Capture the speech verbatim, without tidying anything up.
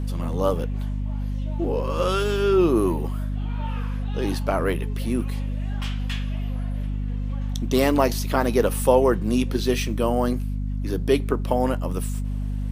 And I love it. Whoa! Look, he's about ready to puke. Dan likes to kind of get a forward knee position going. He's a big proponent of the